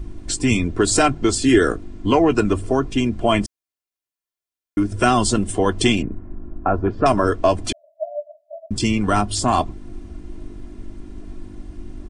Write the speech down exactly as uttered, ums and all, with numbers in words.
sixteen percent this year, lower than the fourteen point two thousand fourteen. As the summer of twenty seventeen wraps up,